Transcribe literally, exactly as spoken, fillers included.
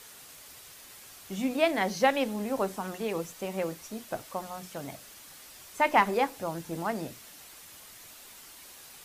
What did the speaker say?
Julienne n'a jamais voulu ressembler aux stéréotypes conventionnels. Sa carrière peut en témoigner.